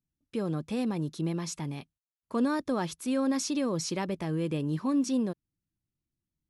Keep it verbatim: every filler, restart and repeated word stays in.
表のテーマに決めましたね。この後は必要な資料を調べた上で日本人の